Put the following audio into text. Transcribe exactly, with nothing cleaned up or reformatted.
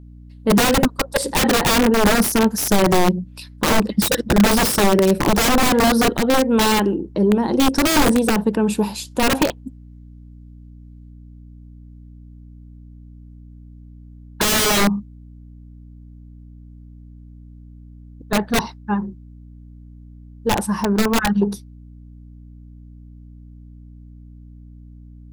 لدرجة مكنتش قادرة أعمل اللي هو السمك الصيادية، فقمت شربت الرز الصيادية، فقمت عاملة الرز الأبيض مع المقلي. طلع لذيذ على فكرة، مش وحش. تعرفي اه ده تحفة. لا صح، برافو عليكي.